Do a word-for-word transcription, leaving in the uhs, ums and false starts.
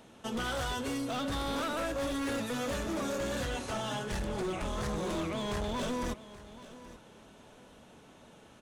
أماني أماني وريحان وعود